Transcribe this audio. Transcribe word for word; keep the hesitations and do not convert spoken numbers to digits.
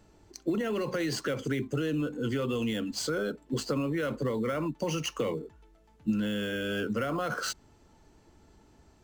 Unia Europejska, w której prym wiodą Niemcy, ustanowiła program pożyczkowy. W ramach